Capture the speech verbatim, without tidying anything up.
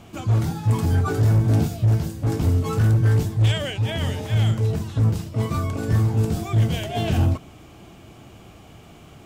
Aaron, Aaron, Aaron. Boogie, baby.